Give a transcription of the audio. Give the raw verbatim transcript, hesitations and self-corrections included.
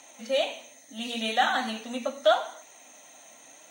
इथे लिहिलेला आहे. तुम्ही फक्त